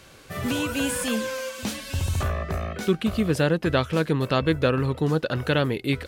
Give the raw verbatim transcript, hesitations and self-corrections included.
B B C. तुर्की की वजारत दाखिला के मुताबिक दारुल हुकूमत अंकारा में एक